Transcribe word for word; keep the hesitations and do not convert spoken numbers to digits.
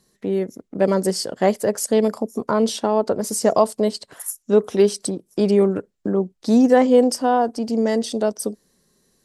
wie wenn man sich rechtsextreme Gruppen anschaut, dann ist es ja oft nicht wirklich die Ideologie dahinter, die die Menschen dazu